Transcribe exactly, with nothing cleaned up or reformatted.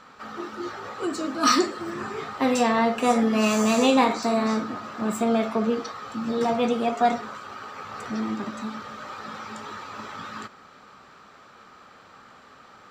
मुझे अरे यार करना है, मैं नहीं डरता यार, वैसे मेरे को भी लग रही है पर करना पड़ता है।